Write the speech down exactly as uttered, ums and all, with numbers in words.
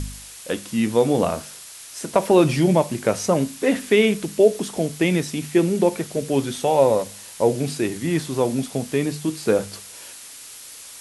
É que, vamos lá. Você está falando de uma aplicação? Perfeito, poucos containers, se enfia num Docker Compose só, alguns serviços, alguns containers, tudo certo.